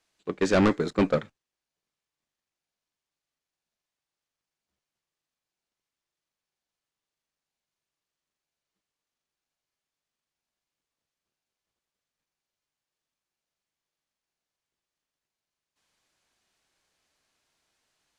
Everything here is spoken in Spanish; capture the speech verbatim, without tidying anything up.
Lo que sea me puedes contar.